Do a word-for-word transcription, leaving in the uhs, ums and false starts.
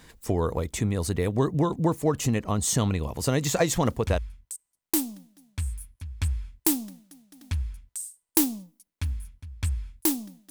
for like two meals a day. We're we're we're fortunate on so many levels, and I just I just want to put that.